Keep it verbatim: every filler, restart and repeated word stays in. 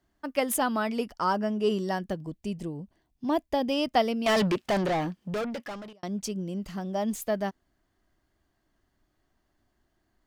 ಆ ಕೆಲ್ಸಾ ಮಾಡ್ಲಿಕ್ ಆಗಂಗೇ ಇಲ್ಲಂತ ಗೊತ್ತಿದ್ರೂ ಮತ್ ಅದೇ ತಲಿಮ್ಯಾಲ್ ಬಿತ್ತಂದ್ರ ದೊಡ್ಡ್ ಕಮರಿ ಅಂಚಿಗ್ ನಿಂತ್‌ಹಂಗ್ ಅನಸ್ತದ.